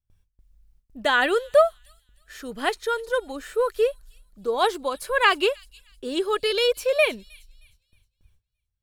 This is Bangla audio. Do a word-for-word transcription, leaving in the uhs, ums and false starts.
দারুণ তো! সুভাষচন্দ্র বসুও কি দশ বছর আগে এই হোটেলেই ছিলেন?